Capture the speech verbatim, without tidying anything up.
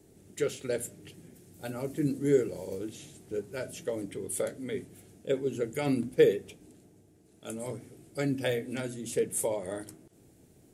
just left, and I didn't realise that that's going to affect me. It was a gun pit, and I went out, and as he said, fire.